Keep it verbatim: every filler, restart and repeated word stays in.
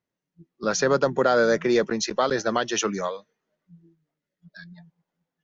La seva temporada de cria principal és de maig a juliol.